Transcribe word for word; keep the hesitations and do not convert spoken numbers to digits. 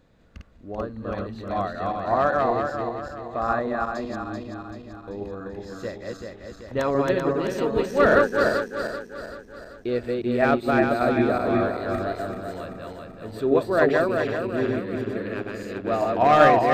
one minus R. Now R is five T over six. Now remember, this only works if the outside value of R is less than one. And so what we're actually going to do is we're going to have to say, well, R is